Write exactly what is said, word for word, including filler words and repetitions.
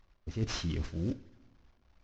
有些起伏。